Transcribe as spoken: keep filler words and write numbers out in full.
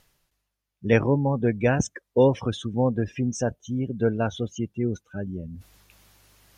Les romans de Gask offrent souvent de fines satires de la société australienne.